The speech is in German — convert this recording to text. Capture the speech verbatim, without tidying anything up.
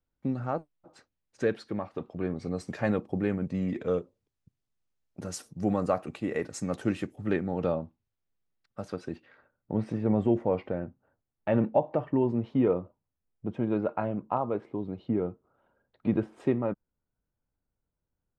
hat, selbstgemachte Probleme sind. Das sind keine Probleme, die, äh, das, wo man sagt, okay, ey, das sind natürliche Probleme oder was weiß ich. Man muss sich das mal so vorstellen. Einem Obdachlosen hier, beziehungsweise einem Arbeitslosen hier, geht es zehnmal